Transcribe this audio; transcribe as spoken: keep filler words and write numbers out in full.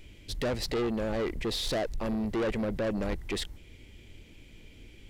was devastated, and I just sat on the edge of my bed and I just